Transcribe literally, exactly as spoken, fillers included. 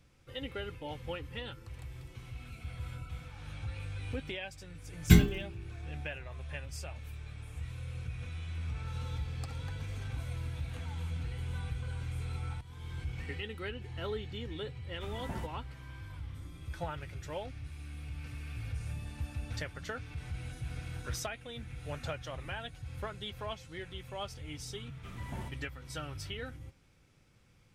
Integrated ballpoint pen with the Aston's insignia embedded on the pen itself. Your integrated L E D lit analog clock, climate control, temperature, recycling, one-touch automatic, front defrost, rear defrost, A C, your different zones here.